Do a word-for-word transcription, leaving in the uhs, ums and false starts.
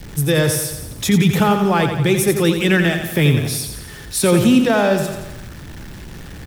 this to become like basically internet famous. So he does